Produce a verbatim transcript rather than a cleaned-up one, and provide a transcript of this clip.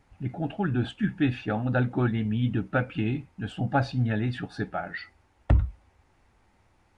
Les contrôles de stupéfiants, d'alcoolémie, de papier ne sont pas signalés sur ces pages.